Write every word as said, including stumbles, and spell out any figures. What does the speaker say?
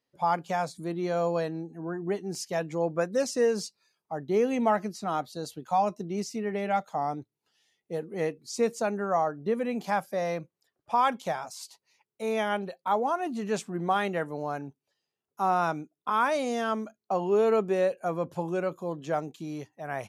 podcast video and written schedule, but this is our daily market synopsis. We call it the D C today dot com. It, it sits under our Dividend Cafe podcast. And I wanted to just remind everyone, um, I am a little bit of a political junkie, and I